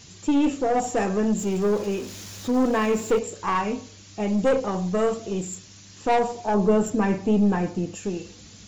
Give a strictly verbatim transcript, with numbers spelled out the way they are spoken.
T four seven zero eight two nine six I and date of birth is fourth August nineteen ninety-three.